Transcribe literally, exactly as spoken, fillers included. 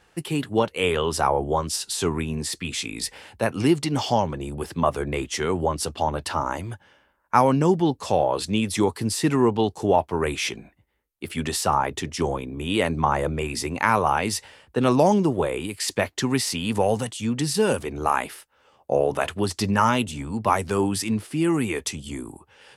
indicate what ails our once serene species that lived in harmony with Mother Nature once upon a time. Our noble cause needs your considerable cooperation. If you decide to join me and my amazing allies, then along the way expect to receive all that you deserve in life, all that was denied you by those inferior to you,